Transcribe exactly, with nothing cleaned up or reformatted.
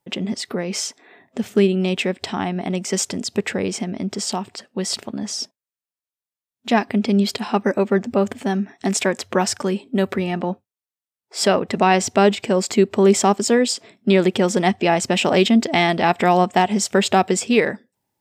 in his grace. The fleeting nature of time and existence betrays him into soft wistfulness. Jack continues to hover over the both of them and starts brusquely, no preamble. So, Tobias Budge kills two police officers, nearly kills an F B I special agent, and after all of that his first stop is here.